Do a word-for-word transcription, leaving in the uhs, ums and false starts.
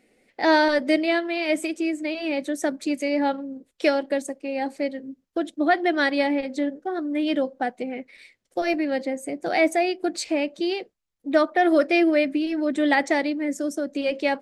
अ, दुनिया में ऐसी चीज नहीं है जो सब चीजें हम क्योर कर सके, या फिर कुछ बहुत बीमारियां हैं जिनको हम नहीं रोक पाते हैं कोई भी वजह से। तो ऐसा ही कुछ है कि डॉक्टर होते हुए भी वो जो लाचारी महसूस होती है कि आप